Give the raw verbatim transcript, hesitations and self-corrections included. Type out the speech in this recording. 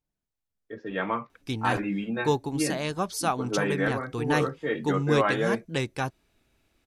Kỳ này, cô cũng sẽ góp giọng trong đêm nhạc tối nay cùng mười tiếng hát đầy cá